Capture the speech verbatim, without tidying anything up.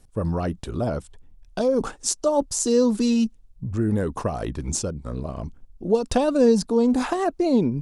from right to left. "Oh, stop, Sylvie!" Bruno cried in sudden alarm. "Whatever is going to happen?"